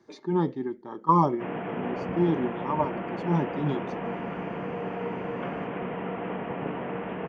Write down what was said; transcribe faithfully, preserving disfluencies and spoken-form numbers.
Kas kõnekirjutaja Kaarli on ministeeriumi avalike suhete inimesed?